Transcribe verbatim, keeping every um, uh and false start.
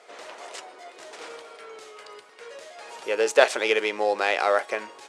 Yeah, there's definitely going to be more, mate, I reckon.